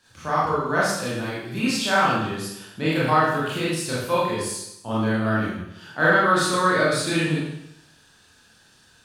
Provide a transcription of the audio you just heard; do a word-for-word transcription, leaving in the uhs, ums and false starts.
proper rest at night, these challenges make it hard for kids to focus on their learning. I remember a story of a student who